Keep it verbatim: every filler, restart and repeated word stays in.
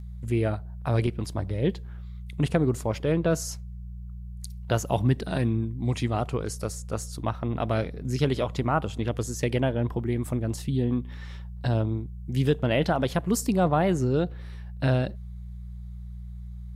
wer, aber gebt uns mal Geld. Und ich kann mir gut vorstellen, dass das auch mit ein Motivator ist, das, das zu machen, aber sicherlich auch thematisch. Und ich glaube, das ist ja generell ein Problem von ganz vielen. Ähm, wie wird man älter? Aber ich habe lustigerweise äh,